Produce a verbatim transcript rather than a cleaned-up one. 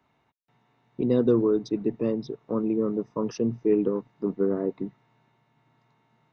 In other words, it depends only on the function field of the variety.